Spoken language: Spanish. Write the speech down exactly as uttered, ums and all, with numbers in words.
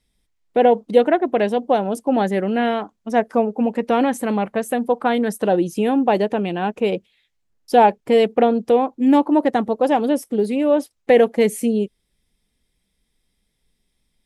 Pero yo creo que por eso podemos como hacer una, o sea, como, como que toda nuestra marca está enfocada y nuestra visión vaya también a que, o sea, que de pronto, no como que tampoco seamos exclusivos, pero que sí